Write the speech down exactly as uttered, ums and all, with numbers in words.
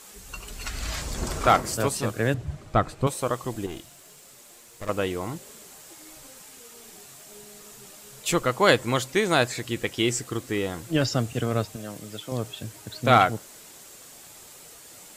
Так, сто сорок... Всем привет. Так, сто сорок рублей. Продаем. Чё, какое? Может, ты знаешь какие-то кейсы крутые? Я сам первый раз на нем зашел вообще. Так, так